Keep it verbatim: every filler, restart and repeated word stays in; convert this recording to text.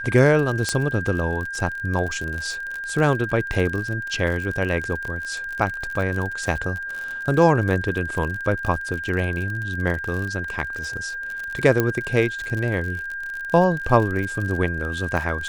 The girl on the summit of the load sat motionless, surrounded by tables and chairs with their legs upwards, backed by an oak settle, and ornamented in front by pots of geraniums, myrtles, and cactuses, together with a caged canary, all probably from the windows of the house